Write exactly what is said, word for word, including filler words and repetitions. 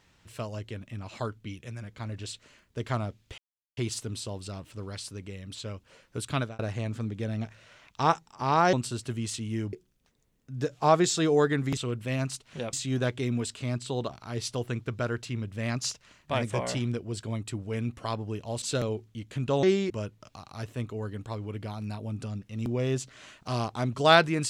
It felt like in, in a heartbeat, and then it kind of just they kind of paced themselves out for the rest of the game. So it was kind of out of hand from the beginning. I I to V C U. The, obviously, Oregon V C U advanced. Yep. V C U, that game was canceled. I still think the better team advanced. By I think far. The team that was going to win probably also you condole, but I think Oregon probably would have gotten that one done anyways. Uh, I'm glad the N C